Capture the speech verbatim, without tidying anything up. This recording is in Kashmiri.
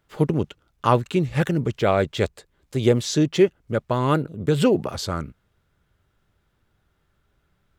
پھوٹمُت اوٕ کِنۍ ہیٚکہٕ نہٕ بہٕ چاے چٮ۪تھ تہٕ ییٚمہِ سۭتۍ چھِ مےٚ پان بے زُو باسان۔